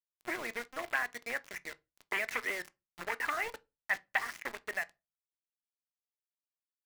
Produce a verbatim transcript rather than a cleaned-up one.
Really, there's no magic answer here. The answer is more time and faster within that